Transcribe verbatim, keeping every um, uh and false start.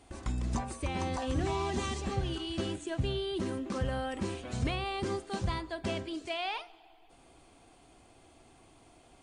En un arco iris yo vi un color, me gustó tanto que pinté